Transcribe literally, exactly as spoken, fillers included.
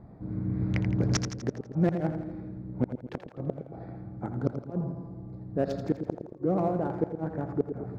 But man, when you talk about agape, that's just God, I feel like I've got a